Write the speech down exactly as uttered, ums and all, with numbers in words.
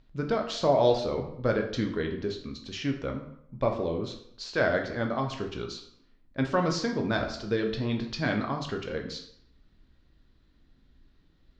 The Dutch saw also, but at too great a distance to shoot them, buffaloes, stags, and ostriches, and from a single nest they obtained ten ostrich eggs.